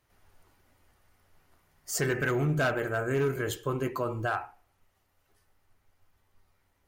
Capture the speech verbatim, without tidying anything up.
Se le pregunta a Verdadero y responde con "da".